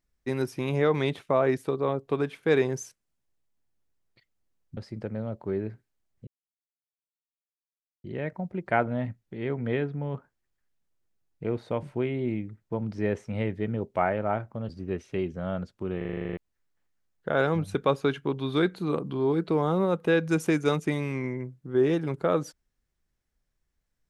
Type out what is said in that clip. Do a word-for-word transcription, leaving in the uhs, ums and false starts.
Sendo assim, realmente faz toda, toda a diferença. Eu sinto a mesma coisa. E é complicado, né? Eu mesmo, eu só fui, vamos dizer assim, rever meu pai lá quando eu tinha dezesseis anos, por aí. Caramba, você passou, tipo, dos oito, dos oito anos até dezesseis anos sem ver ele, no caso?